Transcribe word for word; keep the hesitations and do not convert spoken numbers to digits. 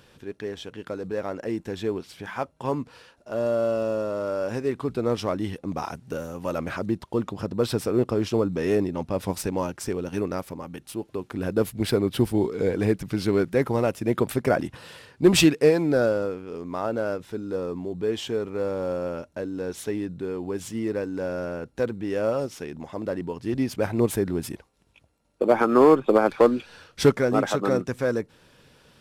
أفريقيا الشقيقة الإبلاغ عن أي تجاوز في حقهم. آه هذا كنت نرجع عليه من بعد. فوالا ما حبيت نقول لكم خاطر برشا سالوني قالوا شنو هو البيان ينون با فورسيمون اكسي ولا غيره نعرفها مع بيت سوق، دونك الهدف مش انه تشوفوا آه الهاتف الجوال تاعكم، انا اعطيناكم فكره عليه. نمشي الان آه معنا في المباشر آه السيد وزير التربيه السيد محمد علي بوغديلي. صباح النور سيد الوزير. صباح النور، صباح الفل. شكرا لك، شكرا لتفاعلك.